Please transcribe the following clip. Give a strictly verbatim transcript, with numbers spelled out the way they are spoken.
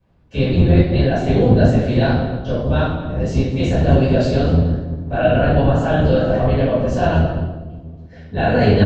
que vive en la segunda sefirá, Chokmah, es decir, esa es la ubicación para el rango más alto de esta familia cortesana. La reina